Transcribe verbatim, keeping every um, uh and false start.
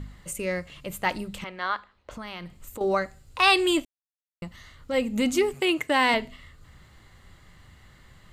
this year, it's that you cannot plan for anything. Like, did you think that